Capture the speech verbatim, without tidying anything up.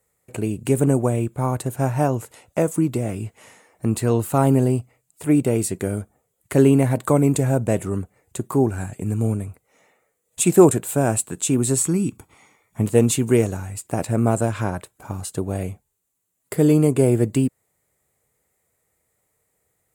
given away part of her health every day, until finally, three days ago, Kalina had gone into her bedroom to call her in the morning. She thought at first that she was asleep, and then she realized that her mother had passed away. Kalina gave a deep